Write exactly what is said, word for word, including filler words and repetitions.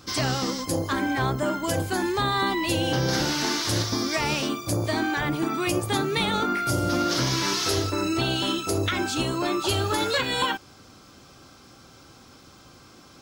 Doe, another wood for money. Ray, the man who brings the milk. Me, and you, and you, and you.